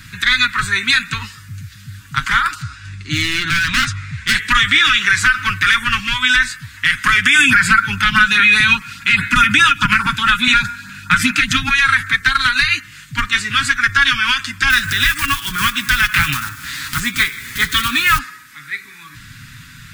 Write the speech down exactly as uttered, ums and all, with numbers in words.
Entrar en el procedimiento acá y lo demás. Es prohibido ingresar con teléfonos móviles, es prohibido ingresar con cámaras de video, es prohibido tomar fotografías. Así que yo voy a respetar la ley, porque si no el secretario me va a quitar el teléfono o me va a quitar la cámara. Así que esto es lo mío.